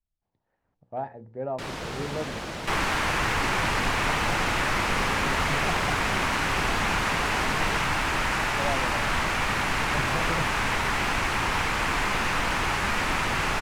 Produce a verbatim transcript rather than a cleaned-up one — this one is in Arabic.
واحد بيلعب في التمرين لندن.